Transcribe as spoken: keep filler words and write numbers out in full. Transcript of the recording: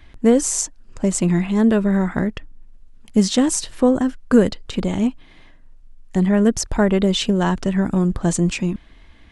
This, placing her hand over her heart, is just full of good today, and her lips parted as she laughed at her own pleasantry.